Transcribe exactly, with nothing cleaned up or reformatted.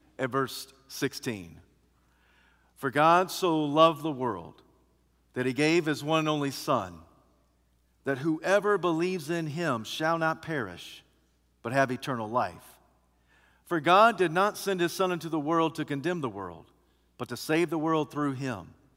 at verse sixteen. For God so loved the world that he gave his one and only Son, that whoever believes in him shall not perish, but have eternal life. For God did not send his Son into the world to condemn the world, but to save the world through him.